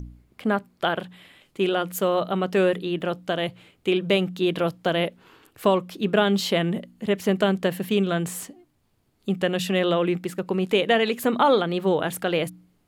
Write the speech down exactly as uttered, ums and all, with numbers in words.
knattar till alltså amatöridrottare, till bänkidrottare, folk i branschen, representanter för Finlands internationella olympiska kommitté. Där är liksom alla nivåer ska läsa.